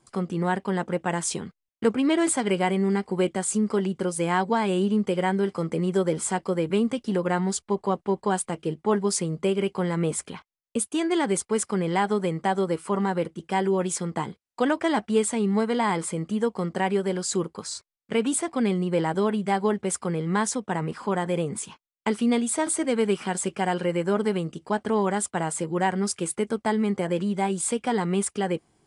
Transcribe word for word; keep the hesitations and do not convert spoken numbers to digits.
Continuar con la preparación. Lo primero es agregar en una cubeta cinco litros de agua e ir integrando el contenido del saco de veinte kilogramos poco a poco hasta que el polvo se integre con la mezcla. Extiéndela después con el lado dentado de forma vertical u horizontal. Coloca la pieza y muévela al sentido contrario de los surcos. Revisa con el nivelador y da golpes con el mazo para mejor adherencia. Al finalizar se debe dejar secar alrededor de veinticuatro horas para asegurarnos que esté totalmente adherida y seca la mezcla de